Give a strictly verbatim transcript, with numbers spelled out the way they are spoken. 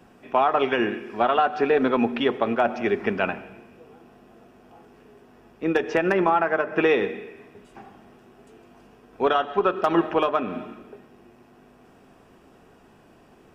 பாடல்கள் வரலாற்றிலே மிக முக்கிய பங்காற்றி இருக்கின்றன. இந்த சென்னை மாநகரத்திலே ஒரு அற்புத தமிழ் புலவன்